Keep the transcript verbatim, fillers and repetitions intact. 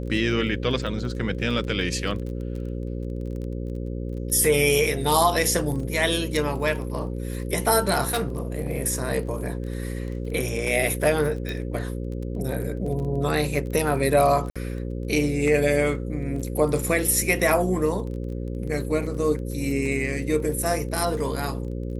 Speedwell y todos los anuncios que metían en la televisión. Sí, no, de ese mundial yo me acuerdo. Ya estaba trabajando en esa época. Eh, estaba, eh, bueno, no es el tema, pero eh, cuando fue el siete a uno, me acuerdo que yo pensaba que estaba drogado.